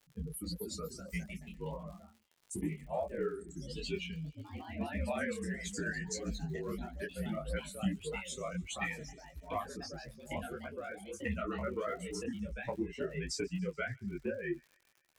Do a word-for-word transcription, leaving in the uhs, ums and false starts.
in the physical sense of taking people on. To be an author, to be a musician, my own experience is more of a different viewpoint, so I understand the process as an author. And I remember I was working with a publisher, and they said, you know, back in the day,